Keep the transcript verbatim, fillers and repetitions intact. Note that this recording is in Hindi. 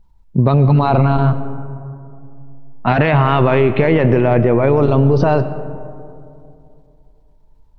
बंक मारना। अरे हाँ भाई, क्या याद दिला दिया भाई, वो लंबू सा